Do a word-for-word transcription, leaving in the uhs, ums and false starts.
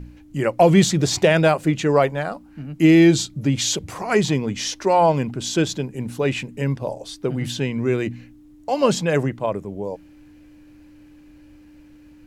You know, obviously the standout feature right now mm-hmm. is the surprisingly strong and persistent inflation impulse that mm-hmm. we've seen really almost in every part of the world.